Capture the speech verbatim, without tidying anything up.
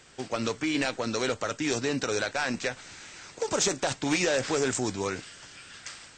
cuando opina, cuando ve los partidos dentro de la cancha. ¿Cómo proyectas tu vida después del fútbol?